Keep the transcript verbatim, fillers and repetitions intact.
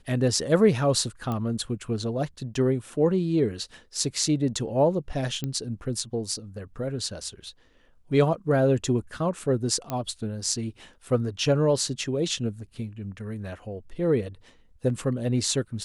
and as every House of Commons which was elected during forty years succeeded to all the passions and principles of their predecessors, we ought rather to account for this obstinacy from the general situation of the kingdom during that whole period than from any circumstance